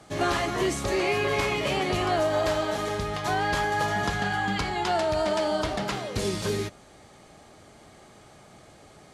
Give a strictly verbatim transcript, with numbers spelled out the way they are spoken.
Fight this feeling anymore, oh, anymore.